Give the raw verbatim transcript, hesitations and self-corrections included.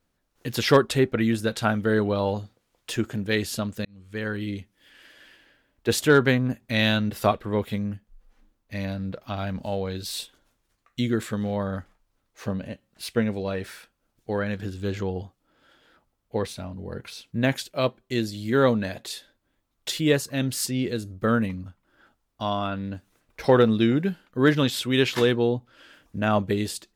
it's a short tape, but I used that time very well to convey something very disturbing and thought-provoking, and I'm always eager for more from Spring of Life or any of his visual or sound works. Next up is Euronet. T S M C is Burning on Tordenlud, originally Swedish label, now based